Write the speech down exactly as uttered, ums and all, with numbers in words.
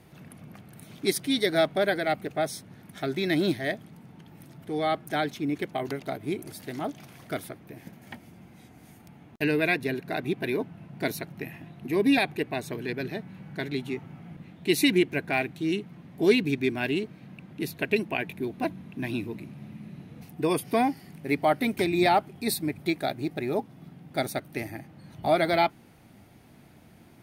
इसकी जगह पर अगर आपके पास हल्दी नहीं है तो आप दालचीनी के पाउडर का भी इस्तेमाल कर सकते हैं। एलोवेरा जेल का भी प्रयोग कर सकते हैं। जो भी आपके पास अवेलेबल है कर लीजिए। किसी भी प्रकार की कोई भी बीमारी इस कटिंग पार्ट के ऊपर नहीं होगी। दोस्तों, रिपोर्टिंग के लिए आप इस मिट्टी का भी प्रयोग कर सकते हैं। और अगर आप